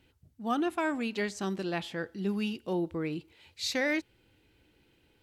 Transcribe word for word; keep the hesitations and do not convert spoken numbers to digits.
One of our readers on the letter, Louis Aubrey, shares